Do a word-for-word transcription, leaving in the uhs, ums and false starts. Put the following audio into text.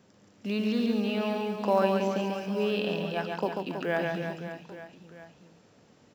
Lily Neo, Goi Seng Hui and Yaacob Ibrahim.